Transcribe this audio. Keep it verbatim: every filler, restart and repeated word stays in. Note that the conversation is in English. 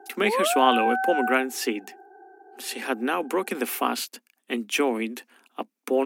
to make her swallow a pomegranate seed. She had now broken the fast and joined a